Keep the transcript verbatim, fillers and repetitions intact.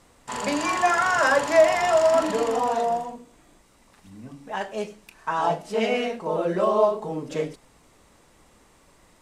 Ache colo con che